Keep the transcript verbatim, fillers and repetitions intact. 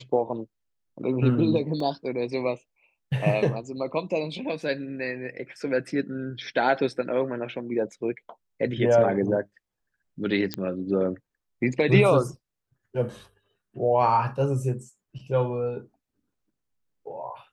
gesprochen und irgendwelche Bilder Mhm. gemacht oder sowas. Ähm, also man kommt dann schon auf seinen äh, extrovertierten Status dann irgendwann auch schon wieder zurück. Hätte ich jetzt Ja, mal genau. gesagt. Würde ich jetzt mal so sagen. Wie sieht's bei dir Würdest du aus? es, ja, pf, boah, das ist jetzt, ich glaube, boah.